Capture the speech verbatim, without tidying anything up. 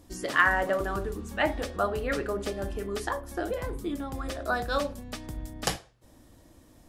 So I don't know what to expect over here. We're gonna check out Kim Woo's socks. So yes, you know what, like, oh.